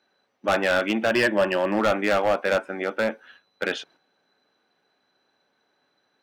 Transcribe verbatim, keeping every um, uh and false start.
baina agintariek baino onura handiagoa ateratzen diote preso.